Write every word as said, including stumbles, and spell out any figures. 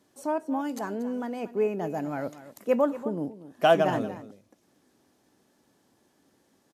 সত মই গান মানে একোৱেই নাজানো আৰু কেৱল শুনো কাৰ গান